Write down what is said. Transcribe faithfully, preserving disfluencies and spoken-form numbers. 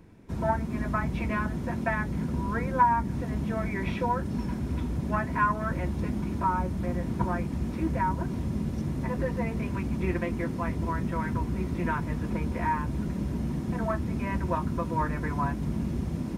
Morning, and invite you now to sit back, relax, and enjoy your short one hour and fifty-five minute flight to Dallas. And if there's anything we can do to make your flight more enjoyable, please do not hesitate to ask. And once again, welcome aboard, everyone.